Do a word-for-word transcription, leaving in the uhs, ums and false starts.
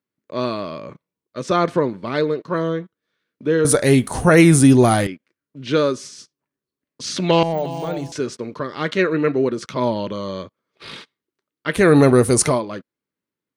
uh, aside from violent crime, there's a crazy, like, just small money system crime. I can't remember what it's called. Uh, I can't remember if it's called, like,